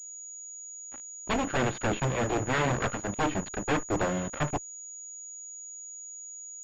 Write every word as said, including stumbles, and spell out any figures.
Public registration and invariant representations could both be done in country